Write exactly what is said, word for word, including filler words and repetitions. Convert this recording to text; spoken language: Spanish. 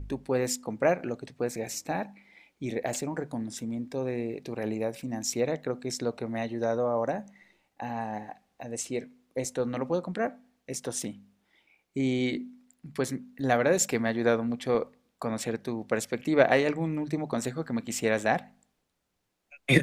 tú puedes comprar, lo que tú puedes gastar y hacer un reconocimiento de tu realidad financiera. Creo que es lo que me ha ayudado ahora a, a decir, esto no lo puedo comprar, esto sí. Y pues la verdad es que me ha ayudado mucho conocer tu perspectiva. ¿Hay algún último consejo que me quisieras dar?